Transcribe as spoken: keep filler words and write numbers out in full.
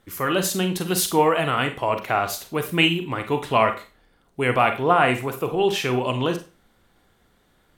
For listening to the Score N I podcast with me, Michael Clark. We're back live with the whole show on Lit-